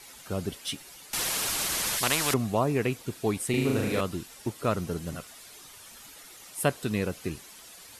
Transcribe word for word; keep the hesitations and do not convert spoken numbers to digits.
அதிர்ச்சி. அனைவரும் வாயடைத்து போய் செய்வதறியாது உட்கார்ந்திருந்தனர். சற்று நேரத்தில்